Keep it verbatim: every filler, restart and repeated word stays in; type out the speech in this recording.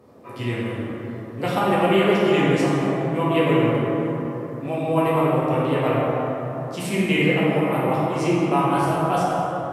gileem nga xam ne ba muy yebal ci gileem bi sax ñoom yebal moom moo demal boppam yebal ci firnde yi am Alxuraan wax isin ba masa